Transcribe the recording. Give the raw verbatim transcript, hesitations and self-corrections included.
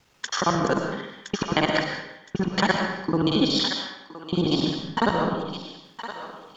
from the neck, in